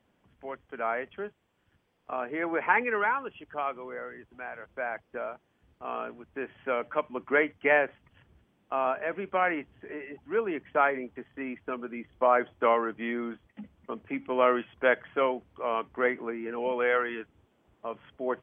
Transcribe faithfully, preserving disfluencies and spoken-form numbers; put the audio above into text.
sports podiatrist. Uh, here we're hanging around the Chicago area, as a matter of fact, uh, uh, with this uh, couple of great guests. Uh, everybody, it's, it's really exciting to see some of these five-star reviews from people I respect so uh, greatly in all areas of sports